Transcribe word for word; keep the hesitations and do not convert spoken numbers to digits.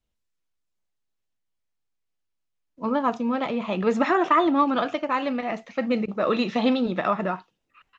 والله العظيم ولا اي حاجه، بس بحاول اتعلم اهو، ما انا قلت لك اتعلم، استفاد منك بقى، قولي فهميني بقى واحده واحده.